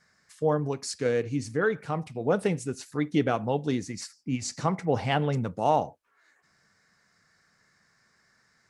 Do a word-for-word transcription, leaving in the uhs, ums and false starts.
Form looks good. He's very comfortable. One of the things that's freaky about Mobley is he's, he's comfortable handling the ball.